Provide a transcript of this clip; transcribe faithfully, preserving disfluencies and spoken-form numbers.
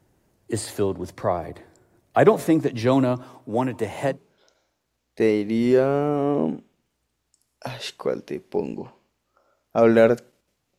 is filled with pride. I don't think that Jonah wanted to head. Te diría, ay, ¿cuál te pongo? Hablar